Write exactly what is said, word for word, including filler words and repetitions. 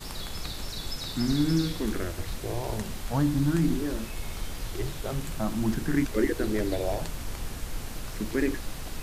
Mmm, con razón. Oye, no diría. Es tan- mucho territorio también, ¿verdad? Súper